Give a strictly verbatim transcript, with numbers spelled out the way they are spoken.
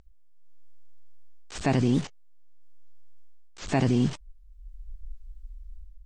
Fetty. Fetty.